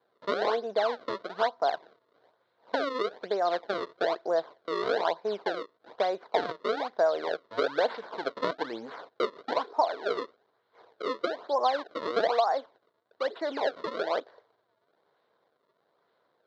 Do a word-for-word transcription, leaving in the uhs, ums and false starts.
In ninety days, he can help us. He used to be on a transplant list. Now he's in stage four renal failure. The message to the companies, my partner, is this life, your life, what your message wants.